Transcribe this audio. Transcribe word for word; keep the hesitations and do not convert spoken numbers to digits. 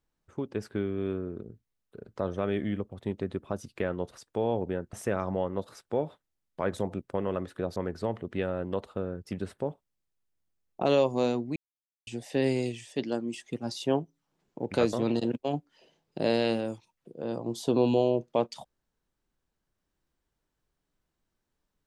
Foot, est-ce que tu n'as jamais eu l'opportunité de pratiquer un autre sport ou bien assez rarement un autre sport? Par exemple, prenons la musculation comme exemple ou bien un autre euh, type de sport? Alors, euh, oui, je fais, je fais de la musculation D'accord. occasionnellement. Euh, euh, en ce moment, pas trop.